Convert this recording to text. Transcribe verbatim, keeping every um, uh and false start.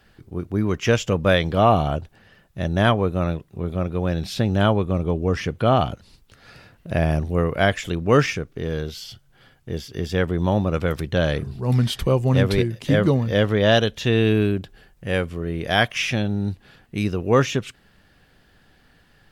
We, we were just obeying God, and now we're going to we're going to go in and sing. Now we're going to go worship God, and where actually worship is is is every moment of every day. Romans twelve, one every, and two. Keep every, going. Every attitude, every action, either worships